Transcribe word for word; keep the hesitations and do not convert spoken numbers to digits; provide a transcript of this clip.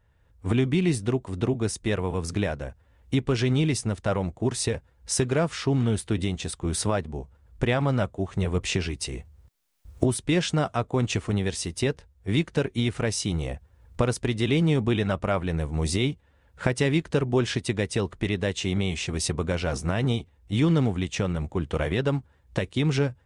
Влюбились друг в друга с первого взгляда и поженились на втором курсе, сыграв шумную студенческую свадьбу прямо на кухне в общежитии. Успешно окончив университет, Виктор и Ефросинья по распределению были направлены в музей, хотя Виктор больше тяготел к передаче имеющегося багажа знаний юным увлеченным культуроведам, таким же,